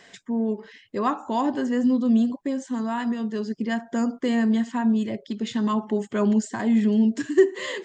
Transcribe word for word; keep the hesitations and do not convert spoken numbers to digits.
Tipo, eu acordo às vezes no domingo pensando, ai meu Deus, eu queria tanto ter a minha família aqui pra chamar o povo pra almoçar junto.